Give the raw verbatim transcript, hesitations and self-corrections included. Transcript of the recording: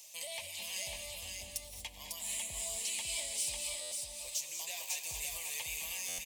But you knew that I don't even really mind.